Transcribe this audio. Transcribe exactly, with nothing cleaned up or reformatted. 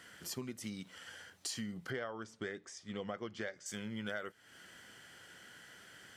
opportunity to pay our respects. You know, Michael Jackson, you know, had a